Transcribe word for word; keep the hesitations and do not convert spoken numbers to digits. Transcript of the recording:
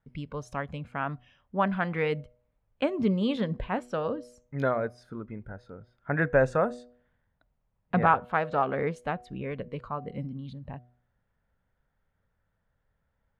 people starting from one hundred Indonesian pesos. No, it's Philippine pesos. one hundred pesos? About yeah. five dollars. That's weird that they called it Indonesian peso.